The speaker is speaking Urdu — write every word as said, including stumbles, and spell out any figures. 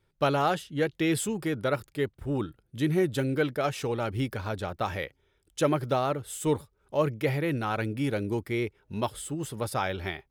پلاش یا ٹیسو کے درخت کے پھول جنہیں جنگل کا شعلہ بھی کہا جاتا ہے، چمکدار سرخ اور گہرے نارنگی رنگوں کے مخصوص وسائل ہیں۔